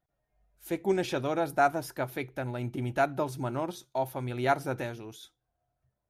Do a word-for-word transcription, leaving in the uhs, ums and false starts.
Fer coneixedores dades que afecten la intimitat dels menors o familiars atesos.